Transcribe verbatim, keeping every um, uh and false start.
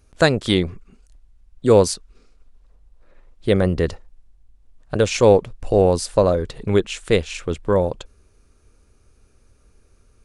Thank you. Yours, he amended, and a short pause followed in which fish was brought.